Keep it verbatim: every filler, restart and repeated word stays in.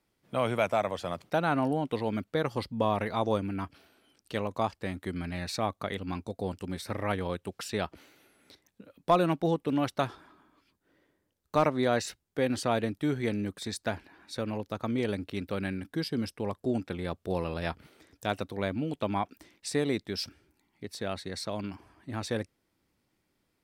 No hyvät arvosanat. Tänään on Luonto-Suomen perhosbaari avoimena kello kaksikymmentä saakka ilman kokoontumisrajoituksia. Paljon on puhuttu noista karviaispensaiden tyhjennyksistä. Se on ollut aika mielenkiintoinen kysymys tuolla kuuntelijapuolella ja täältä tulee muutama selitys. Itse asiassa on ihan selkeä.